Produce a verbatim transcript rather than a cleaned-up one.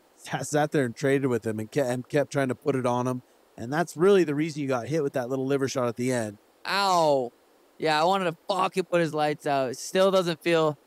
sat there and traded with him and kept, and kept trying to put it on him. And that's really the reason you got hit with that little liver shot at the end. Ow. Yeah, I wanted to fucking put his lights out. It still doesn't feel